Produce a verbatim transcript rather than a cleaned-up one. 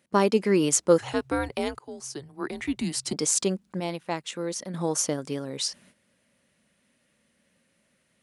By degrees, both Hepburn and Coulson were introduced to distinct manufacturers and wholesale dealers.